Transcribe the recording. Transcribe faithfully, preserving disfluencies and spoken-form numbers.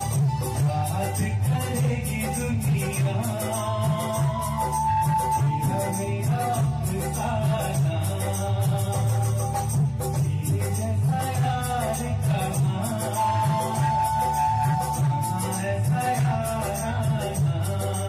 बात करेगी दुनिया मेरा अफसाना, ये जैसा यार कहाँ ऐसा यार